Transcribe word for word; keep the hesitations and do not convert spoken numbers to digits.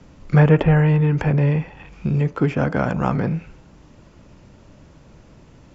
Mediterranean penne, nikujaga and ramen.